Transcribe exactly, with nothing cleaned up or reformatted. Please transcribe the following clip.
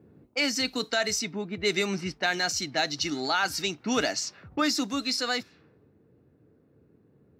Executar esse bug devemos estar na cidade de Las Venturas, pois o bug só vai